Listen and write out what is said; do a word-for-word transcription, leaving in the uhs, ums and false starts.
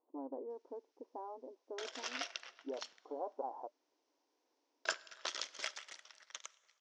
more about your approach to sound and storytelling? Yes, perhaps I have.